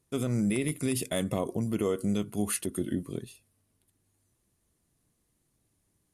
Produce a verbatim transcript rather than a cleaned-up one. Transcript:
Es waren lediglich ein paar unbedeutende Bruchstücke übrig.